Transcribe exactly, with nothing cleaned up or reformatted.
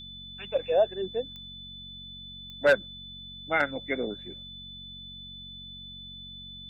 ¿Hay terquedad, cree usted? Bueno, más no quiero decir.